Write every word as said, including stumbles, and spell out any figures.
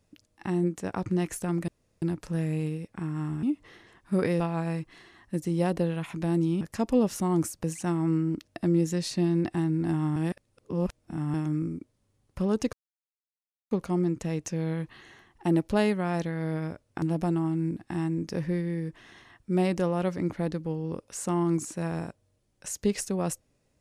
And uh, up next I'm gonna play uh, who is by Ziad Al-Rahbani. A couple of songs is um, a musician and uh, um, political commentator and a playwright in Lebanon, and who made a lot of incredible songs. Uh, speaks to us